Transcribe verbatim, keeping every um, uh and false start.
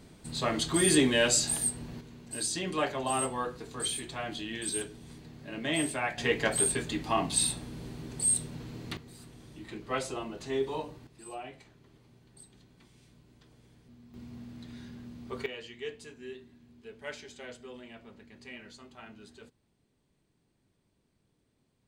So I'm squeezing this, and it seems like a lot of work the first few times you use it, and it may in fact take up to fifty pumps. You can press it on the table if you like. Okay, as you get to the, the pressure starts building up at the container, sometimes it's difficult.